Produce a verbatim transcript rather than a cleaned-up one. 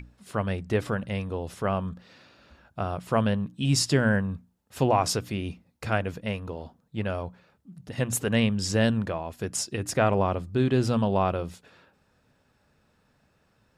from a different angle, from uh, from an Eastern philosophy kind of angle, you know, hence the name Zen golf. It's it's got a lot of Buddhism, a lot of